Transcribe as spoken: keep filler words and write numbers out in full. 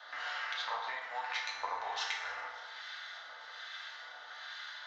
Смотреть мультики Барбоскины.